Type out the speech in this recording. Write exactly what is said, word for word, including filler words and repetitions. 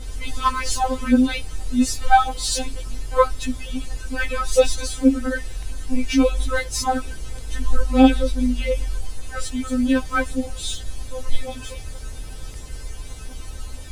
Meanwhile my sovereign light, this loud sight brought to me in the night of Cestus from her, whom Jove's right son, to her blood has been gay, rescued from death by force, for the